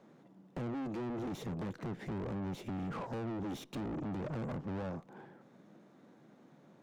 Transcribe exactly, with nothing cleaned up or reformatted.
Every game is a battlefield on which we hone the skill in the art of war.